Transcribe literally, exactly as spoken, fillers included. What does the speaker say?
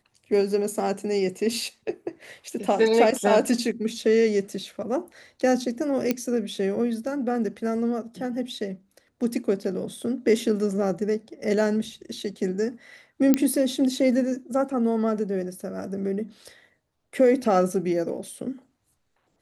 Gözleme saatine yetiş. İşte ta- çay Kesinlikle. saati çıkmış, çaya yetiş falan. Gerçekten o ekstra bir şey. O yüzden ben de planlamarken hep şey, butik otel olsun. Beş yıldızlar direkt elenmiş şekilde. Mümkünse şimdi şeyleri zaten normalde de öyle severdim. Böyle köy tarzı bir yer olsun.